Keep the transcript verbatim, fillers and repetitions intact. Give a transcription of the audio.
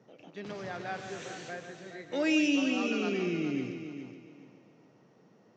Yo no voy a hablar, tío, porque parece que... ¡Uy!